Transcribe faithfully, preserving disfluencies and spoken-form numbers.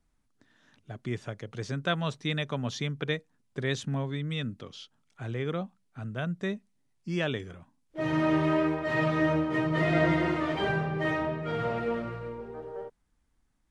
La pieza que presentamos tiene, como siempre, tres movimientos: allegro, andante y allegro.